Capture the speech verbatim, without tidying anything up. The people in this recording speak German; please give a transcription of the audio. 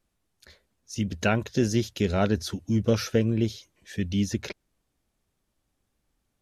Sie bedankte sich geradezu überschwänglich für diese Kleinigkeit.